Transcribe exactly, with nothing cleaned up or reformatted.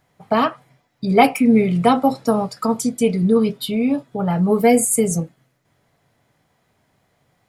Pas, il accumule d'importantes quantités de nourriture pour la mauvaise saison.